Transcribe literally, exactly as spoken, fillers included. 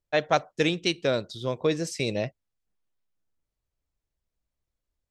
vai para trinta e tantos, uma coisa assim, né?